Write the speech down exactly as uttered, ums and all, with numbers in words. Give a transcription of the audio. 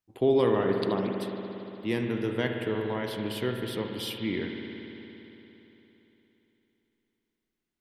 Polarized light, the end of the vector lies on the surface of the sphere.